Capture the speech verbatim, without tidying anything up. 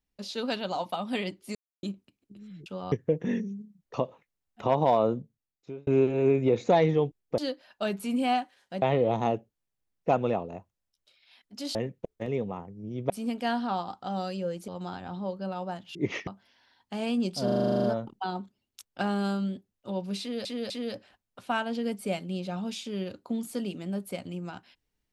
是或者牢房或者监狱。说讨讨好就是也算一种，是我今天我一般人还干不了嘞。就是本领嘛，你一般今天刚好呃有一节嘛，然后我跟老板说，哎，你知道吗？嗯，我不是是是发了这个简历，然后是公司里面的简历嘛，